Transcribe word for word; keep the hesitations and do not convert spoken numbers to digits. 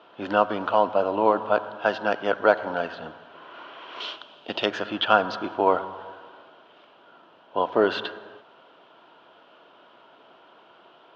He's now being called by the Lord, but has not yet recognized him. It takes a few times before, well, first,